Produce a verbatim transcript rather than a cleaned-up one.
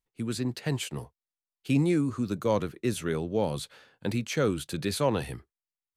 He was intentional. He knew who the God of Israel was, and he chose to dishonor him.